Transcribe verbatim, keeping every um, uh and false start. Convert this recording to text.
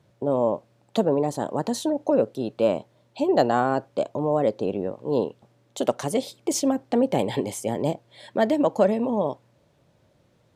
の多分皆さん私の声を聞いて変だなって思われているようにちょっと風邪ひいてしまったみたいなんですよね。まあでもこれも